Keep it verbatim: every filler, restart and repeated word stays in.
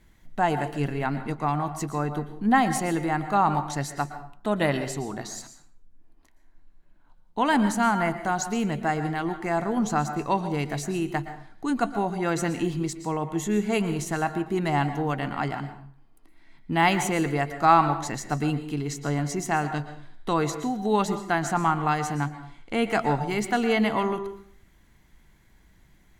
päiväkirjan, joka on otsikoitu "Näin selviän kaamoksesta todellisuudessa". Olemme saaneet taas viime päivinä lukea runsaasti ohjeita siitä, kuinka pohjoisen ihmispolo pysyy hengissä läpi pimeän vuoden ajan. "Näin selviät kaamoksesta" -vinkkilistojen sisältö toistuu vuosittain samanlaisena, eikä ohjeista liene ollut